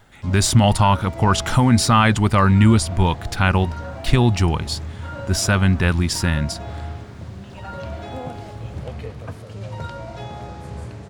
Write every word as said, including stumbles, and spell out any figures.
This small talk, of course, coincides with our newest book titled Killjoys, The Seven Deadly Sins.